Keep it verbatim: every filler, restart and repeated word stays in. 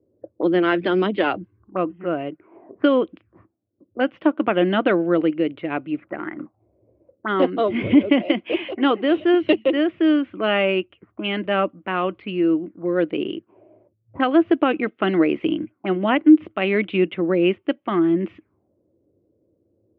Well, then I've done my job. Well, good. So let's talk about another really good job you've done. Um, oh, boy, okay. No, this is this is like stand up, bow to you worthy. Tell us about your fundraising and what inspired you to raise the funds